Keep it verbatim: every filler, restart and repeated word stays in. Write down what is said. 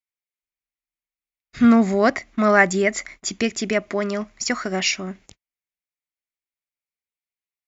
Ну вот, молодец, теперь тебя понял, все хорошо.